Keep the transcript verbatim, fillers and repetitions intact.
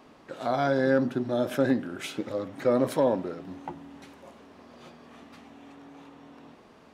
I am to my fingers. I'm kind of fond of them.